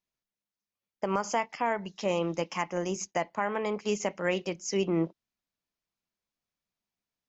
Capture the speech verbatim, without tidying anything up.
The massacre became the catalyst that permanently separated Sweden.